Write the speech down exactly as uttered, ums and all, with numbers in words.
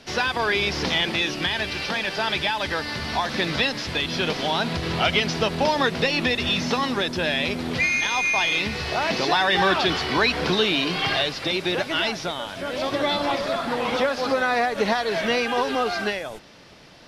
Savarese and his manager trainer Tommy Gallagher are convinced they should have won against the former David Izonrete, now fighting to Larry Merchant's great glee as David Izon. Just when I had had his name almost nailed.